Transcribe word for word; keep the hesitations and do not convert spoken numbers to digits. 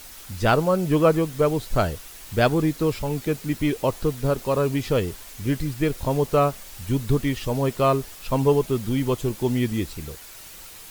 German যোগাযোগ ব্যবস্থায় ব্যবহৃত সংকেতলিপির অর্থোদ্ধার করার বিষয়ে ব্রিটিশদের ক্ষমতা যুদ্ধটির সময়কাল সম্ভবত দুই বছর কমিয়ে দিয়েছিল।